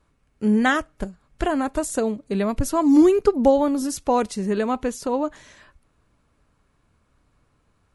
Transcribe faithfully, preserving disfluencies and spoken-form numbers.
nata para natação. Ele é uma pessoa muito boa nos esportes. Ele é uma pessoa